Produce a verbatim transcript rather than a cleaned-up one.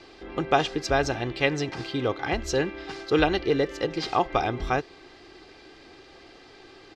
und beispielsweise einen Kensington Keylog einzeln, so landet ihr letztendlich auch bei einem Preis